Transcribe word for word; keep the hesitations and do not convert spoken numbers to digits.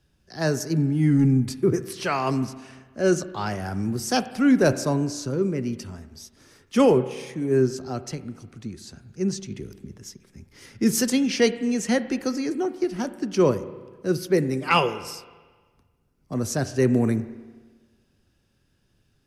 as immune to its charms as I am. We've sat through that song so many times. George, who is our technical producer, in studio with me this evening, is sitting shaking his head because he has not yet had the joy of spending hours on a Saturday morning